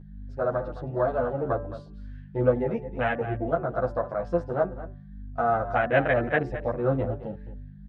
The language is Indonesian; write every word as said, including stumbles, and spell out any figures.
segala macam, semuanya katanya ini bagus. Dia bilang jadi nggak ada hubungan antara stock prices dengan uh, keadaan realita di sektor realnya.